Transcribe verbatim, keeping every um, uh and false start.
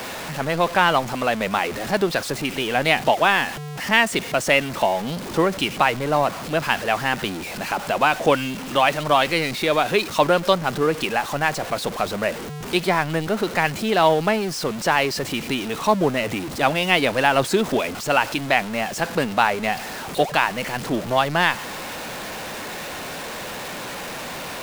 ทำให้เขากล้าลองทำอะไรใหม่ๆแต่ถ้าดูจากสถิติแล้วเนี่ยบอกว่า ห้าสิบเปอร์เซ็นต์ ของธุรกิจไปไม่รอดเมื่อผ่านไปแล้วห้าปีนะครับแต่ว่าคนร้อยทั้งร้อยก็ยังเชื่อว่าเฮ้ยเขาเริ่มต้นทำธุรกิจแล้วเขาน่าจะประสบความสำเร็จอีกอย่างหนึ่งก็คือการที่เราไม่สนใจสถิติหรือข้อมูลในอดีตเอาง่ายๆอย่างเวลาเราซื้อหวยสลากกินแบ่งเนี่ยสักหนึ่งใบเนี่ยโอกาสในการถูกน้อยมาก